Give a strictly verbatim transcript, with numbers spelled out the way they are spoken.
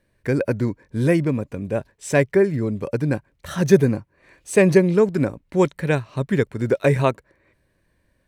cycle ꯑꯗꯨ ꯂꯩꯕ ꯃꯇꯝꯗ ꯁꯥꯏꯀꯜ ꯌꯣꯟꯕ ꯑꯗꯨꯅ ꯊꯥꯖꯗꯅ ꯁꯦꯟꯖꯪ ꯂꯧꯗꯅ ꯄꯣꯠ ꯈꯔ ꯍꯥꯞꯄꯤꯔꯛꯄꯗꯨꯗ ꯑꯩꯍꯥꯛ